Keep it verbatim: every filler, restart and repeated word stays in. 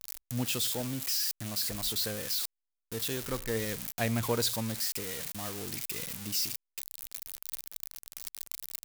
muchos cómics en los que no sucede eso. De hecho, yo creo que hay mejores cómics que Marvel y que D C.